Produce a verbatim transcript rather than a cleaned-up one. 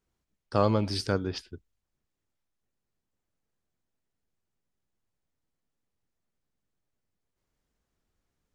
Tamamen dijitalleşti.